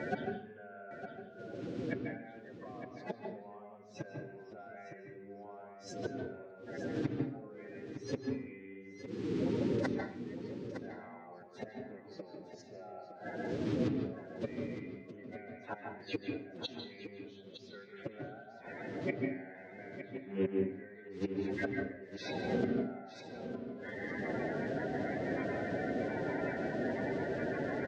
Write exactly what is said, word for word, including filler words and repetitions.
And, uh, and your boss comes along and says, I want to separate the now or technical stuff. And the amount of time that you have to change and search for that. And that can be very difficult.